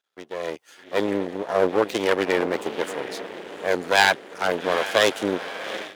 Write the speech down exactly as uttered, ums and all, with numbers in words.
every day, and you are working every day to make a difference. And that I want to thank you